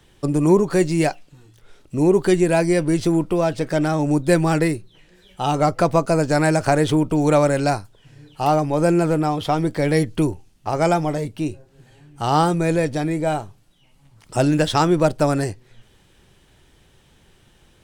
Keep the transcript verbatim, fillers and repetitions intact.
ಒಂದು ನೂರು ಕೆ ಜಿಯ ನೂರು ಕೆ ಜಿ ರಾಗಿಯ ಬೇಯಿಸಿಬಿಟ್ಟು ಆಚೆಕ ನಾವು ಮುದ್ದೆ ಮಾಡಿ ಆಗ ಅಕ್ಕಪಕ್ಕದ ಜನ ಎಲ್ಲ ಕರೆಸಿಬಿಟ್ಟು ಊರವರೆಲ್ಲ ಆಗ ಮೊದಲನೇದು ನಾವು ಸ್ವಾಮಿ ಕಡೆ ಇಟ್ಟು ಅಗಲ ಮಡ ಇಕ್ಕಿ ಆಮೇಲೆ ಜನೀಗ ಅಲ್ಲಿಂದ ಸ್ವಾಮಿ ಬರ್ತಾವನೆ